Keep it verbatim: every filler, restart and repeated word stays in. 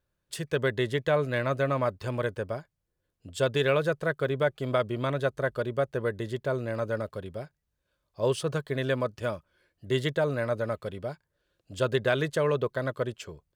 ଛି ତେବେ ଡିଜିଟାଲ୍ ନେଣଦେଣ ମାଧ୍ୟମରେ ଦେବା । ଯଦି ରେଳଯାତ୍ରା କରିବା କିମ୍ବା ବିମାନ ଯାତ୍ରା କରିବା ତେବେ ଡିଜିଟାଲ୍ ନେଣଦେଣ କରିବା । ଔଷଧ କିଣିଲେ ମଧ୍ୟ ଡିଜିଟାଲ୍ ନେଣଦେଣ କରିବା । ଯଦି ଡାଲି ଚାଉଳ ଦୋକାନ କରିଛୁ